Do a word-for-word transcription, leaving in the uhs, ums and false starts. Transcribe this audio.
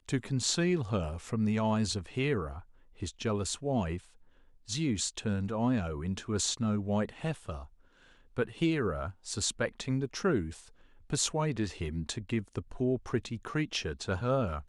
To conceal her from the eyes of Hera, his jealous wife, Zeus turned Io into a snow-white heifer, but Hera, suspecting the truth, persuaded him to give the poor pretty creature to her.